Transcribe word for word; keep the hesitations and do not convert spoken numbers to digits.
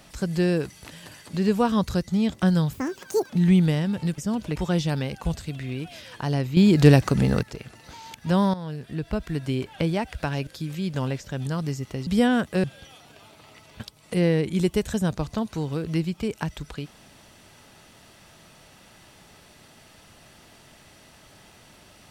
de, de devoir entretenir un enfant qui lui-même, par exemple, ne pourrait jamais contribuer à la vie de la communauté. Dans le peuple des Eyak, pareil, qui vit dans l'extrême nord des États-Unis, bien, euh, euh, il était très important pour eux d'éviter à tout prix